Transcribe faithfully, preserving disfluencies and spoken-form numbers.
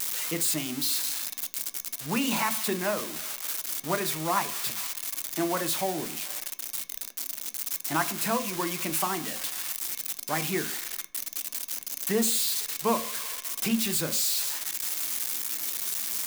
it seems, we have to know what is right and what is holy. And I can tell you where you can find it, right here. This book teaches us